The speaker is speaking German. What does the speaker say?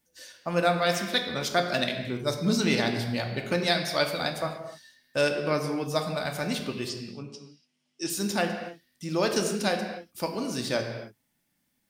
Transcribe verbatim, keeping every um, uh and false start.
haben wir da einen weißen Fleck und dann schreibt eine Enkelin. Das müssen wir ja nicht mehr. Wir können ja im Zweifel einfach äh, über so Sachen einfach nicht berichten. Und es sind halt, die Leute sind halt verunsichert.